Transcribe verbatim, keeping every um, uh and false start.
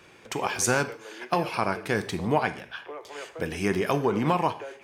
أحزاب أو حركات معينة، بل هي لأول مرة